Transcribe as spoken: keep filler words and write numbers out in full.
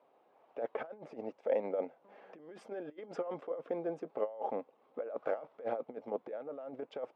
der kann sich nicht verändern. Die müssen den Lebensraum vorfinden, den sie brauchen. Weil Attrappe hat mit moderner Landwirtschaft